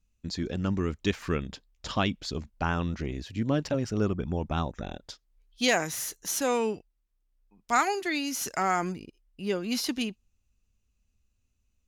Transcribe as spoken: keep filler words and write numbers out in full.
into a number of different types of boundaries. Would you mind telling us a little bit more about that? Yes. So boundaries, um, you know, used to be